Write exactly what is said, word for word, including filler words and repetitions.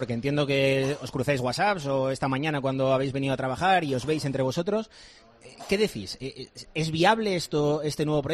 porque entiendo que os cruzáis WhatsApps o esta mañana cuando habéis venido a trabajar y os veis entre vosotros. ¿Qué decís? ¿Es viable esto, este nuevo proyecto?